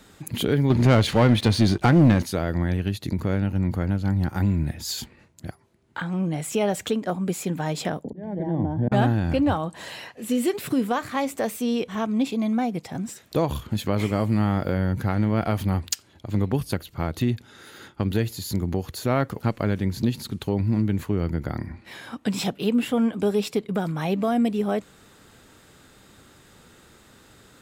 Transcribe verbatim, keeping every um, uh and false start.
Schönen guten Tag, ich freue mich, dass Sie Agnes sagen, weil die richtigen Kölnerinnen und Kölner sagen ja Agnes. Ja. Agnes, ja, das klingt auch ein bisschen weicher. Ja, genau. Ja, ja, ja. Genau. Sie sind früh wach, heißt das, Sie haben nicht in den Mai getanzt? Doch, ich war sogar auf einer äh, Karneval, auf einer, auf einer Geburtstagsparty am sechzigsten Geburtstag, habe allerdings nichts getrunken und bin früher gegangen. Und ich habe eben schon berichtet über Maibäume, die heute